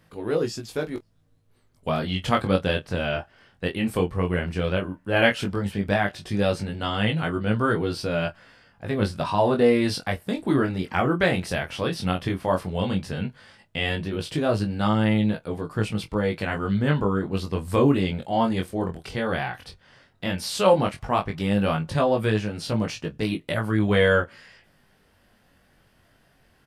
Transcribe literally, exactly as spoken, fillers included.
Well, really, since February. Wow, you talk about that uh, that info program, Joe. That that actually brings me back to two thousand nine. I remember it was, uh, I think it was the holidays. I think we were in the Outer Banks, actually, so not too far from Wilmington. And it was two thousand nine over Christmas break, and I remember it was the voting on the Affordable Care Act. And so much propaganda on television, so much debate everywhere.